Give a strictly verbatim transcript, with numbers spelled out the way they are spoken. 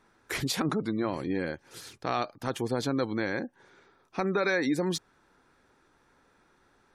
괜찮거든요. 예. 다, 다 조사하셨나 보네. 한 달에 이삼십